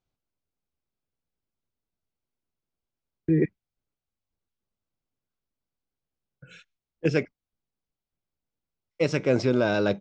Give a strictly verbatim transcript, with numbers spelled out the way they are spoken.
Sí, esa, esa canción la, la